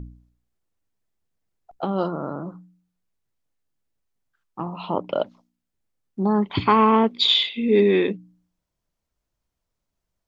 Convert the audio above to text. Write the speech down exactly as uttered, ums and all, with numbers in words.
呃，哦，好的。那他去